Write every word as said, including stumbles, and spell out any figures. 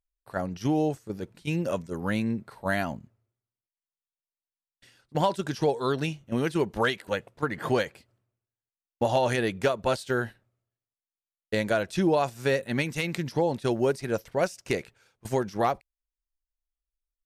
crown jewel for the King of the Ring crown. Mahal took control early, and we went to a break like pretty quick. Mahal hit a gut buster and got a two off of it and maintained control until Woods hit a thrust kick before drop